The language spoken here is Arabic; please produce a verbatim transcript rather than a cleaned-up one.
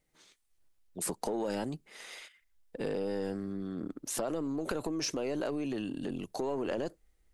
وفي القوة يعني. أم، فأنا ممكن أكون مش ميال قوي لل- للقوة والآلات.